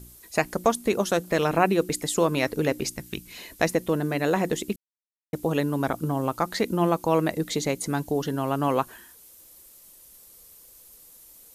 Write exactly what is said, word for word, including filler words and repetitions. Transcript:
Sähköposti osoitteella radio piste suomi ät yle piste fi tai sitten tuonne meidän lähetys ja puhelinnumero nolla kaksi nolla kolme yksi seitsemän kuusi nolla nolla.